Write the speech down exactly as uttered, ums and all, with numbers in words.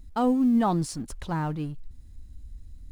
Oh, nonsense, Cloudy.